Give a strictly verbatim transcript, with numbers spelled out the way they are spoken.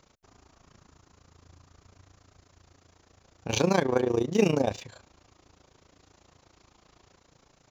жена говорила иди нафиг